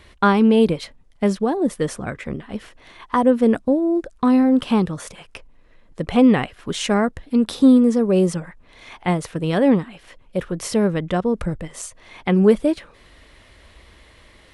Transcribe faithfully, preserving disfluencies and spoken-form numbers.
I made it, as well as this larger knife, out of an old iron candlestick. The penknife was sharp and keen as a razor. As for the other knife, it would serve a double purpose, and with it